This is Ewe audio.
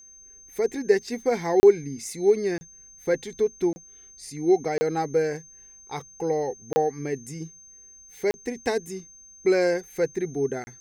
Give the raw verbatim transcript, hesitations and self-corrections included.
Fetridetsi ƒe hawo li siwo nye fetritoto si wogayɔna be aklɔbɔmedi, fetritadi kple fetriboɖa.